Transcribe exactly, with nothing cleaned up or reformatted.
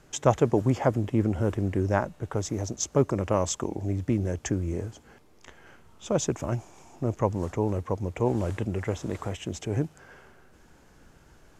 stutter, but we haven't even heard him do that because he hasn't spoken at our school and he's been there two years. So I said, fine, no problem at all, no problem at all, and I didn't address any questions to him.